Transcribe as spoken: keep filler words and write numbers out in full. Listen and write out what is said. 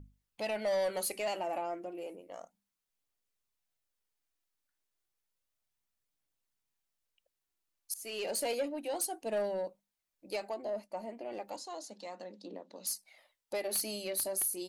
Pero no, no se queda ladrándole ni nada. Sí, o sea, ella es bullosa, pero ya cuando estás dentro de la casa se queda tranquila, pues. Pero sí, o sea, sí.